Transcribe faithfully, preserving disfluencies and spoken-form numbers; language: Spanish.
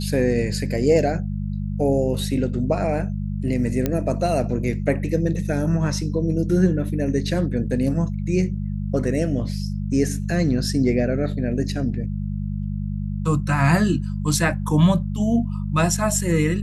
se, se cayera o si lo tumbaba, le metieron una patada, porque prácticamente estábamos a cinco minutos de una final de Champions. Teníamos diez o tenemos diez años sin llegar a una final de Champions. Total, o sea, ¿cómo tú vas a ceder el